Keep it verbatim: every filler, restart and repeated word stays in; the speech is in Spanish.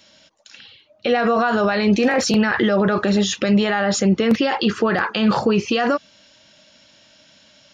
El abogado Valentín Alsina logró que se suspendiera la sentencia y fuera enjuiciado.